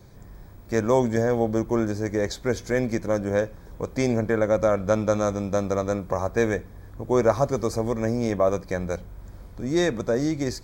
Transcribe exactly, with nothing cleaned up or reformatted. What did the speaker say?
कि लोग जो हैं वो बिल्कुल जैसे कि एक्सप्रेस ट्रेन की तरह जो है वो तीन घंटे लगातार दन दना दन दन दना दन पढ़ाते हुए, तो कोई राहत का तस्वुर नहीं है इबादत के अंदर। तो ये बताइए कि इस